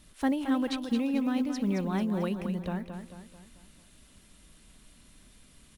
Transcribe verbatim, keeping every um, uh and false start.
Funny how much keener your mind is when you're lying awake in the dark?